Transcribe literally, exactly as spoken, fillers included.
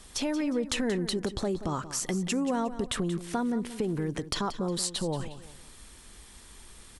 Terry returned to the play box and drew out between thumb and finger the topmost toy.